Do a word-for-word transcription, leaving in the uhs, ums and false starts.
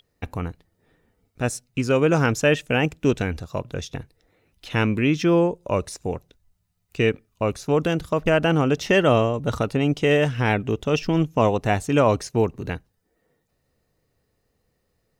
نکنن. پس ایزابل و همسرش فرانک دو تا انتخاب داشتن، کمبریج و آکسفورد، که آکسفورد انتخاب کردن. حالا چرا؟ به خاطر اینکه هر دوتاشون فارغ التحصیل آکسفورد بودن.